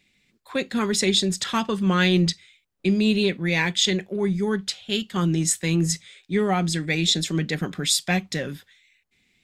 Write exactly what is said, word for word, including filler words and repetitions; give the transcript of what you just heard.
quick conversations, top of mind, immediate reaction, or your take on these things, your observations from a different perspective.